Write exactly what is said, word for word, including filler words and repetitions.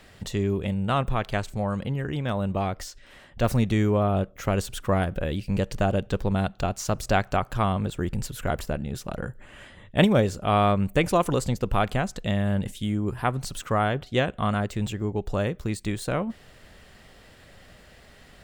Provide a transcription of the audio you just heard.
to in non-podcast form in your email inbox, definitely do uh, try to subscribe. Uh, you can get to that at diplomat dot substack dot com is where you can subscribe to that newsletter. Anyways, um, thanks a lot for listening to the podcast, and if you haven't subscribed yet on iTunes or Google Play, please do so.